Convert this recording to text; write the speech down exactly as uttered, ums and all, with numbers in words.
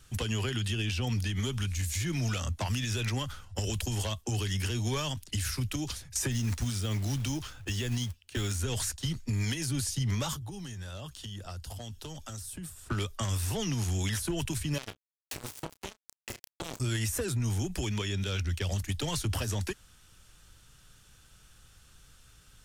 accompagnerait le dirigeant des meubles du Vieux Moulin. Parmi les adjoints, on retrouvera Aurélie Grégoire, Yves Chouteau, Céline Pouzin-Goudot, Yannick Zaorski, mais aussi Margot Ménard, qui à trente ans insuffle un vent nouveau. Ils seront au final et seize nouveaux pour une moyenne d'âge de quarante-huit ans à se présenter